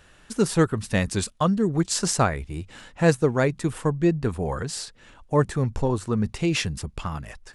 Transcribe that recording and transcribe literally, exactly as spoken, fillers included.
the circumstances under which society has the right to forbid divorce or to impose limitations upon it.